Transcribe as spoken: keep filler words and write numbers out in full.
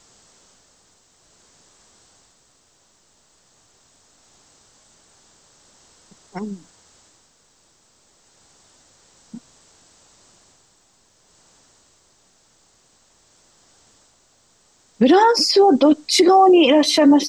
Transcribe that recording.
うん。フランスはどっち側にいらっしゃいまし